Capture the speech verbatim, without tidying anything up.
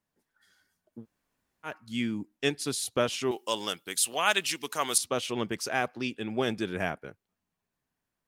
You into Special Olympics? Why did you become a Special Olympics athlete, and when did it happen?